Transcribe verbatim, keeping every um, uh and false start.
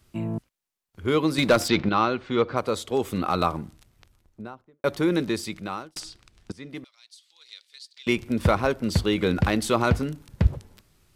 Hören Sie das Signal für Katastrophenalarm. Nach dem Ertönen des Signals sind die bereits vorher festgelegten Verhaltensregeln einzuhalten